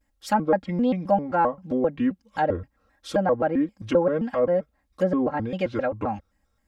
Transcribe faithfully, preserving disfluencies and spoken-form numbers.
सानजाथिंनि गंगा ब'द्वीप आरो सोनाबारि जौयेन आरो गोजौ हानि गेजेराव दं।